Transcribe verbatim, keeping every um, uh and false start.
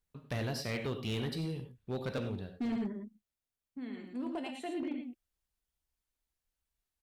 पहला सेट होती है ना चीजें, वो खत्म हो जाती है। हम्म हम्म, वो कनेक्शन